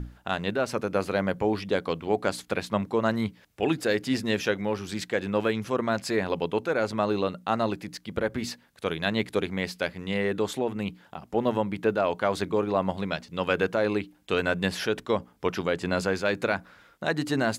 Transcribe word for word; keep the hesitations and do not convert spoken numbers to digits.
a nedá sa teda zrejme použiť ako dôkaz v trestnom konaní. Policajti z nej však môžu získať nové informácie, lebo doteraz mali len analytický prepis, ktorý na niektorých miestach nie je doslovný a ponovom by teda o kauze Gorila mohli mať nové detaily. To je na dnes všetko. Počúvajte nás aj zajtra. Nájdete nás